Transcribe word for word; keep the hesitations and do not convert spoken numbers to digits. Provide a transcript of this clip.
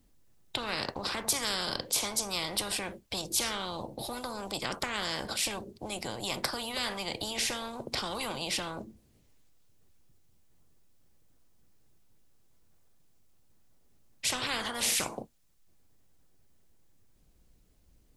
对，我还记得前几年就是比较轰动比较大的是那个眼科医院那个医生陶勇医生。伤害了他的手。